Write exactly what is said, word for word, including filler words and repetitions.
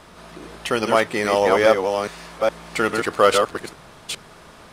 Turn the mic gain all the way up. Turn up the pressure.